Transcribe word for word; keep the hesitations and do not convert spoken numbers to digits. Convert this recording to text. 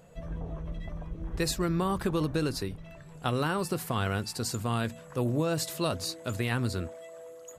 This remarkable ability allows the fire ants to survive the worst floods of the Amazon.